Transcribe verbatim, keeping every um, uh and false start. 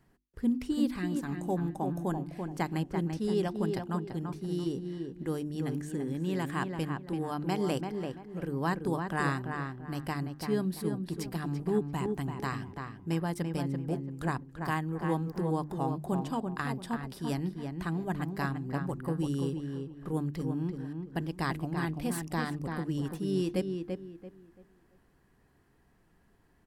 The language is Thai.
พื้นที่ทางสังคมของคนจากในพื้นที่และคนจากนอกพื้นที่โดยมีหนังสือนี่แหละค่ะเป็นตัวแม่เหล็กหรือว่าตัวกลางในการเชื่อมสู่กิจกรรมรูปแบบต่างๆไม่ว่าจะเป็นบุ๊กคลับการรวมตัวของคนชอบอ่านชอบเขียนทั้งวรรณกรรมและบทกวีรวมถึงบรรยากาศของงานเทศกาลบทกวีที่ได้